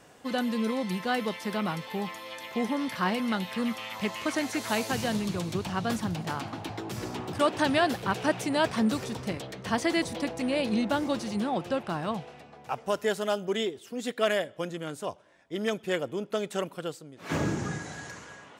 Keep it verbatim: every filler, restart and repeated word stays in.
부담 등으로 미가입 업체가 많고 보험 가액만큼 백 퍼센트 가입하지 않는 경우도 다반사입니다. 그렇다면 아파트나 단독주택, 다세대 주택 등의 일반 거주지는 어떨까요? 아파트에서 난 물이 순식간에 번지면서 인명피해가 눈덩이처럼 커졌습니다.